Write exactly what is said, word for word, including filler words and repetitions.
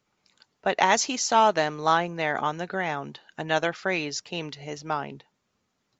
But as he saw them lying there on the ground, another phrase came to his mind.